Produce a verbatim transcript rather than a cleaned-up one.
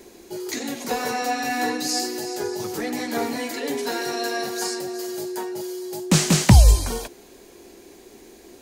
Good vibes, we're bringing on the good vibes.